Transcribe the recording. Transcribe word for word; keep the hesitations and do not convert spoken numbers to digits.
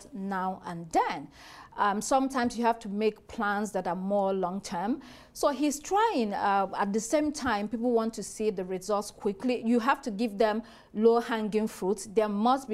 now and then. Um, sometimes you have to make plans that are more long-term. So he's trying. Uh, at the same time, people want to see the results quickly. You have to give them low-hanging fruits. There must be